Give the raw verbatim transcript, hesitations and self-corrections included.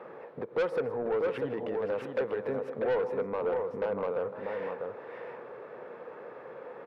The person who was really giving us everything was the mother, my mother.